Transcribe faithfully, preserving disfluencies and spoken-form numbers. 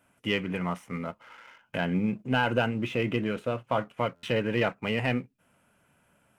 diyebilirim aslında. Yani nereden bir şey geliyorsa farklı farklı şeyleri yapmayı hem